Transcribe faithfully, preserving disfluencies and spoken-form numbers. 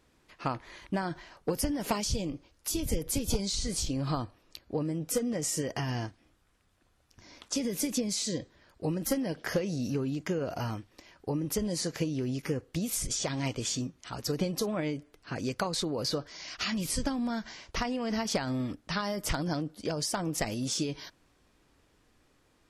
好，那我真的发现，接着这件事情哈，我们真的是呃，接着这件事，我们真的可以有一个呃，我们真的是可以有一个彼此相爱的心。好，昨天钟儿好也告诉我说，啊，你知道吗？他因为他想，他常常要上载一些